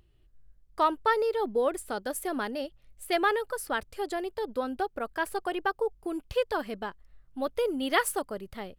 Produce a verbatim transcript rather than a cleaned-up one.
କମ୍ପାନୀର ବୋର୍ଡ ସଦସ୍ୟମାନେ ସେମାନଙ୍କ ସ୍ୱାର୍ଥଜନିତ ଦ୍ୱନ୍ଦ୍ୱ ପ୍ରକାଶ କରିବାକୁ କୁଣ୍ଠିତ ହେବା ମୋତେ ନିରାଶ କରିଥାଏ।